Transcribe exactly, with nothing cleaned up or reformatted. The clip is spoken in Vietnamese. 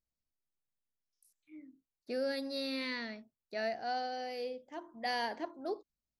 Chưa nha. Trời ơi, thấp đa, thấp nút